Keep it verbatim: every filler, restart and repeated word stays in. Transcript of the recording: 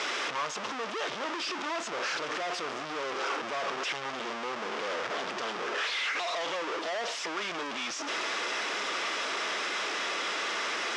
possible? I'm like, yeah, your mission possible. Like, that's a real opportunity and moment there at the diner. Uh, although all three movies...